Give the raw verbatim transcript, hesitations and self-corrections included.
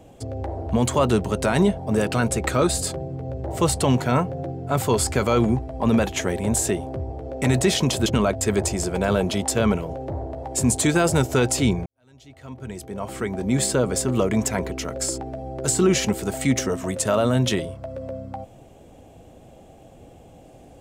Montois de Bretagne on the Atlantic coast, Fos Tonkin and Fos Cavaou on the Mediterranean Sea. In addition to the traditional activities of an L N G terminal, since two thousand thirteen, L N G Company has been offering the new service of loading tanker trucks, a solution for the future of retail L N G.